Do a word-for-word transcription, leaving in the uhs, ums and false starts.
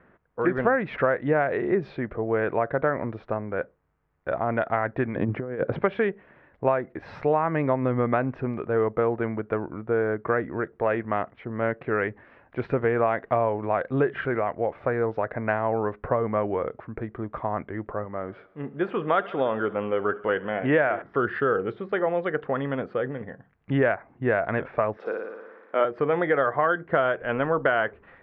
Or it's even... very straight. Yeah, it is super weird. Like, I don't understand it. And I didn't enjoy it. Especially, like, slamming on the momentum that they were building with the the Great Rick Blade match and Mercury. Just to be like, oh, like, literally, like, what feels like an hour of promo work from people who can't do promos. This was much longer than the Rick Blade match. Yeah. For sure. This was, like, almost like a twenty-minute segment here. Yeah, yeah, and it felt it. Uh, so then we get our hard cut, and then we're back.